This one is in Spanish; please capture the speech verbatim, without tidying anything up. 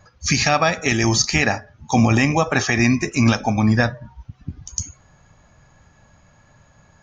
fijaba el euskera como lengua preferente en la comunidad.